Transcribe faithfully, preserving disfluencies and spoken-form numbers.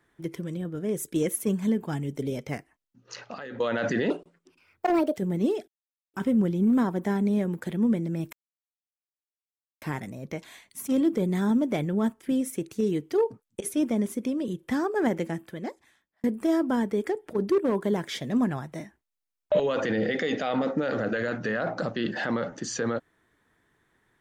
දෙතුමනි ඔබ S B S Sinhala ගුවන්විදුලියට. ආයුබෝවන් අතිනේ. ඔව් දෙතුමනි අපි මුලින්ම අවධානය යොමු කරමු මෙන්න මේ කාරණයට. සියලු දෙනාම දැනුවත් වී සිටිය යුතු එසේ දැන සිටීම ඉතාම වැදගත් වන හෘදයාබාධයක පොදු රෝග ලක්ෂණ මොනවද? ඔව් අතිනේ ඒක ඉතාමත්ම වැදගත් දෙයක්. අපි හැම තිස්සෙම